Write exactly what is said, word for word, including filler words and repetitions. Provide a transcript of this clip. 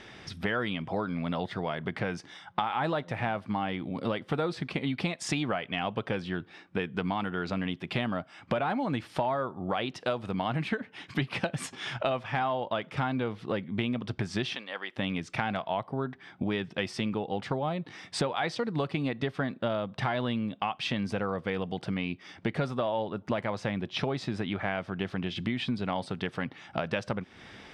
It's very important when ultra wide, because I, I like to have my, like for those who can't, you can't see right now because you're the, the monitor is underneath the camera, but I'm on the far right of the monitor because of how like kind of like being able to position everything is kind of awkward with a single ultra wide. So I started looking at different uh, tiling options that are available to me because of the all, like I was saying, the choices that you have for different distributions and also different uh, desktop.